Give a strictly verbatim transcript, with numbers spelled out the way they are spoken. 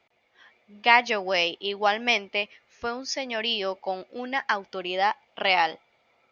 Galloway igualmente fue un señorío con una autoridad real.